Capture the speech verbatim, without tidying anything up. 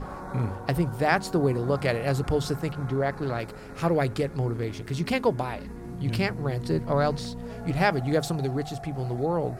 Mm. I think that's the way to look at it, as opposed to thinking directly like, how do I get motivation? Because you can't go buy it. You mm. can't rent it, or else you'd have it. You have some of the richest people in the world